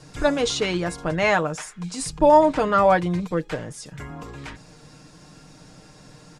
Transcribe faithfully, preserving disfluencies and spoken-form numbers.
para mexer e as panelas despontam na ordem de importância.